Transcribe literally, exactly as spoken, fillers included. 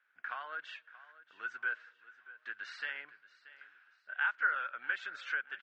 In college, Elizabeth did the same. After a, a missions trip that